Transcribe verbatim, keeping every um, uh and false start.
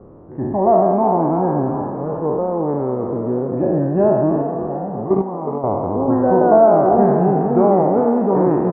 Qui sont là maintenant dans les années vingt. Je ne vois pas où est le coup de gueule. Il y a de Benoît Havard, le président, oui, dans le